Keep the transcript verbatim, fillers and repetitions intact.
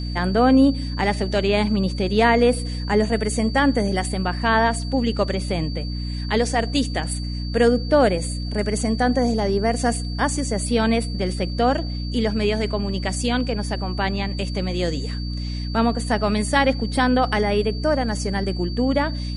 Andoni, a las autoridades ministeriales, a los representantes de las embajadas, público presente, a los artistas, productores, representantes de las diversas asociaciones del sector y los medios de comunicación que nos acompañan este mediodía. Vamos a comenzar escuchando a la Directora Nacional de Cultura